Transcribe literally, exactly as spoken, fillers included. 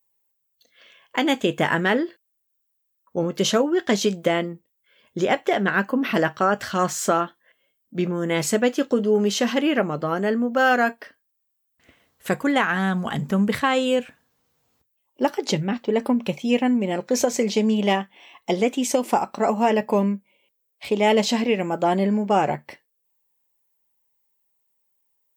أنا تيتا أمل، ومتشوقة جداً لأبدأ معكم حلقات خاصة بمناسبة قدوم شهر رمضان المبارك، فكل عام وأنتم بخير. لقد جمعت لكم كثيراً من القصص الجميلة التي سوف أقرأها لكم خلال شهر رمضان المبارك.